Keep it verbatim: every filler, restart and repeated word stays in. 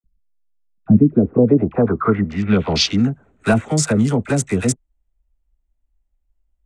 Avec la flambée des cas de covid dix-neuf en Chine, la France a mis en place des restrictions